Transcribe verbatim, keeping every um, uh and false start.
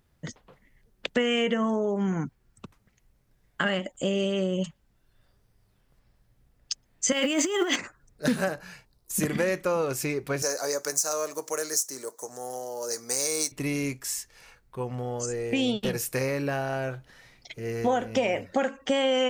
Pero, mm, a ver, eh, ¿serie sirve? Sirve de todo, sí. Pues eh, había pensado algo por el estilo, como de Matrix, como de Sí. Interstellar. ¿Por qué? eh, Porque